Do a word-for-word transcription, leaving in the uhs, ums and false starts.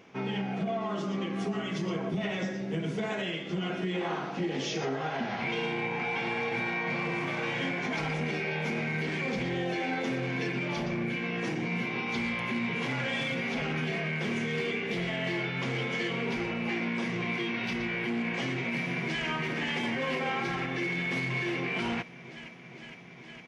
Them cars when the trains went past, and the fat ain't country, I'll kiss your ass.